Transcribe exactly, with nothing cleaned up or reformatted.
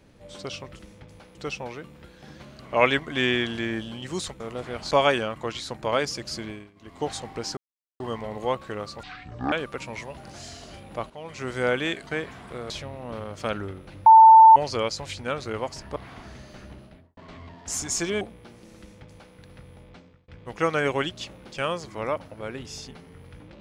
Tout a, changé. Tout a changé. Alors les, les, les niveaux sont à l'inverse. Pareil, hein. Quand je dis sont pareils, c'est que les, les courses sont placées au même endroit que la centrale. Là, il n'y a pas de changement. Par contre, je vais aller après, euh, euh, enfin le de la version finale, vous allez voir, c'est pas... C'est les... Donc là, on a les reliques, quinze, voilà, on va aller ici.